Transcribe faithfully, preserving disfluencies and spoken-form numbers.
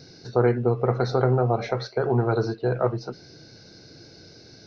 Jako historik byl profesorem na Varšavské univerzitě a vicepremiérem.